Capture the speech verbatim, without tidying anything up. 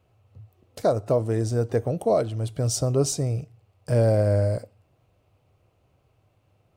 Cara, talvez eu até concorde, mas pensando assim, é...